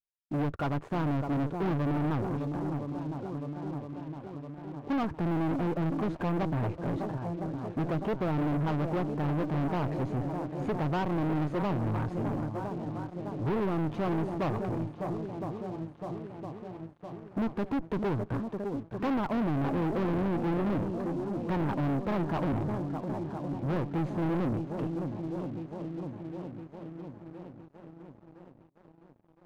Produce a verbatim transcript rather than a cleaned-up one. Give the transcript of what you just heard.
i jotka ovat saaneet minut uivamaan alas. Unohtaminen ei ole koskaan vapaaehtoista. Mitä kipeämmin haluat jättää jotain taaksesi, sitä varmemmin se valvaa sinua. William James Walker. Mutta tuttu kulta, tämä omena ei ole niin kuin muut. Tämä on taikaomena. Walt Disneyn lemikki.